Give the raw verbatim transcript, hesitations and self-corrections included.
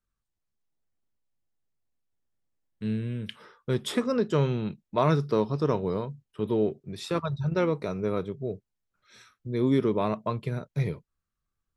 음, 네, 최근에 좀 많아졌다고 하더라고요. 저도 근데 시작한 지 한 달밖에 안 돼가지고, 근데 의외로 많, 많긴 하- 해요.